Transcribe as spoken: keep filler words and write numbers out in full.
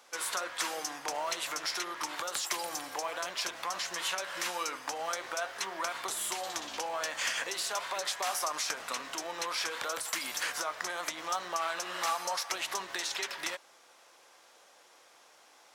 Bist halt dumm, boy, ich wünschte du wärst stumm, boy, dein Shit punch mich halt null, boy, Battle Rap ist summ, boy, ich hab halt Spaß am Shit und du nur Shit als Beat, sag mir wie man meinen Namen ausspricht und ich geb dir